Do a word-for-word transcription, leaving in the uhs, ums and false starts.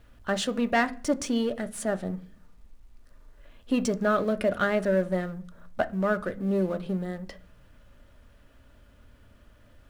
I shall be back to tea at seven." He did not look at either of them, but Margaret knew what he meant.